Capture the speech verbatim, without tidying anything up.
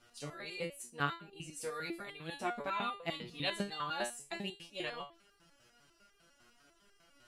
story. It's not an easy story for anyone to talk about, and he doesn't know us. I think, you know,